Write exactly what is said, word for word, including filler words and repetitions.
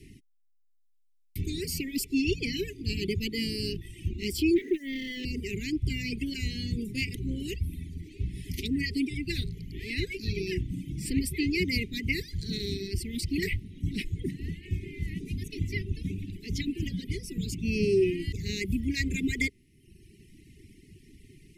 Kau serius gila lah daripada uh, cincin, rantai, gelang, beg pun. Kamu nak tunjuk juga. Ya, uh, semestinya daripada uh, Swarovski lah. Tengok sikit jam tu. Jam tu daripada Swarovski. Uh, di bulan Ramadan